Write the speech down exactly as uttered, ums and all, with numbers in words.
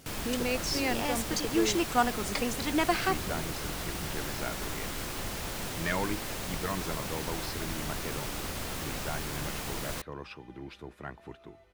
He makes me uncomfortable. Yes, but it usually chronicles the things that had never happened. Neolit i bronzano doba u Srbiji i Makedoniji. U izdanju Nemačkog arheološkog društva u Frankfurtu.